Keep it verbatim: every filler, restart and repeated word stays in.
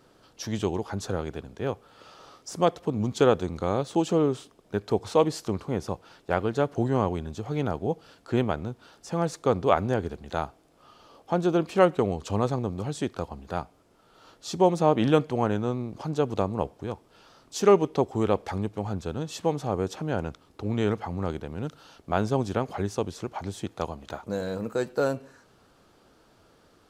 주기적으로 관찰하게 되는데요. 스마트폰 문자라든가 소셜 네트워크 서비스 등을 통해서 약을 잘 복용하고 있는지 확인하고 그에 맞는 생활 습관도 안내하게 됩니다. 환자들은 필요할 경우 전화 상담도 할 수 있다고 합니다. 시범 사업 일 년 동안에는 환자 부담은 없고요. 칠월부터 고혈압, 당뇨병 환자는 시범 사업에 참여하는 동네의원을 방문하게 되면 만성질환 관리 서비스를 받을 수 있다고 합니다. 네, 그러니까 일단